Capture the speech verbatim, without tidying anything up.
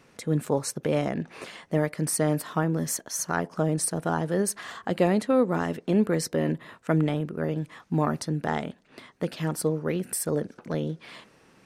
to enforce the ban. There are concerns homeless cyclone survivors are going to arrive in Brisbane from neighbouring Moreton Bay. The council recently